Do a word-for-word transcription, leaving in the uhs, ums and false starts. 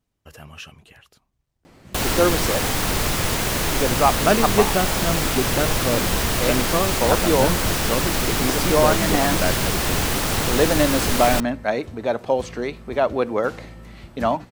و تماشا میکرد. ولی یک وقت هم جدا کار living in this environment, right? We got upholstery, we got woodwork, you know.